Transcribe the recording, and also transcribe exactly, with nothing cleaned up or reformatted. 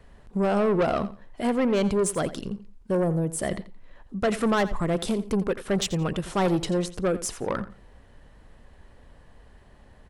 Well, well, every man to his liking, the landlord said. But for my part, I can't think what Frenchmen want to fly at each other's throats for.